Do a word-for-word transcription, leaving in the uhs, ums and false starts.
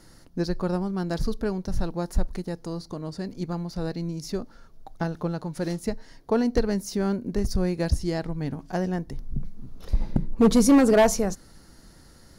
Les recordamos mandar sus preguntas al WhatsApp que ya todos conocen y vamos a dar inicio al, con la conferencia con la intervención de Zoe García Romero. Adelante. Muchísimas gracias.